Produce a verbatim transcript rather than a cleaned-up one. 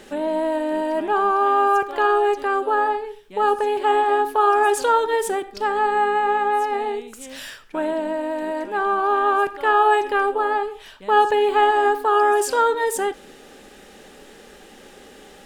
We're not going away. We'll be here for as long as it takes. We're not going away. We'll be here for as long as it takes.